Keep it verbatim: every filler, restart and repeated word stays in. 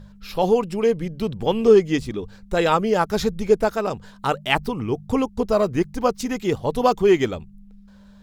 শহর জুড়ে বিদ্যুৎ বন্ধ হয়ে গিয়েছিল, তাই আমি আকাশের দিকে তাকালাম আর এত লক্ষ লক্ষ তারা দেখতে পাচ্ছি দেখে হতবাক হয়ে গেলাম।